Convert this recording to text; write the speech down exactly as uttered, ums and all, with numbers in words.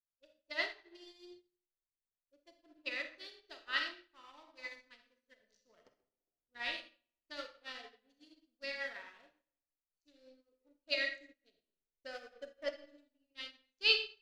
it does mean it's a comparison. So I'm tall, whereas my sister is short, right? So uh, we use whereas to compare two things. So the President of the United States